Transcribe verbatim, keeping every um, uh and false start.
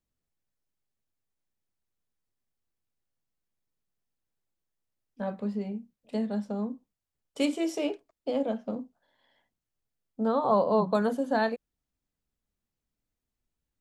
Ah, pues sí, tienes razón. Sí, sí, sí, tienes razón. ¿No? O, o conoces a alguien.